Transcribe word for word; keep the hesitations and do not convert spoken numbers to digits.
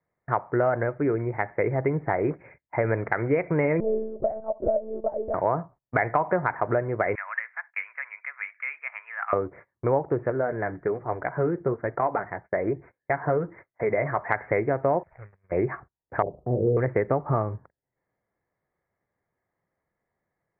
học lên nữa, ví dụ như thạc sĩ hay tiến sĩ, thì mình cảm giác nếu như bạn học lên như vậy nữa, bạn có kế hoạch học lên như vậy nữa để phát triển cho những cái vị trí chẳng hạn như là ừ mai mốt tôi sẽ lên làm trưởng phòng các thứ, tôi phải có bằng thạc sĩ các thứ, thì để học thạc sĩ cho tốt thì mình nghĩ học học nó sẽ tốt hơn.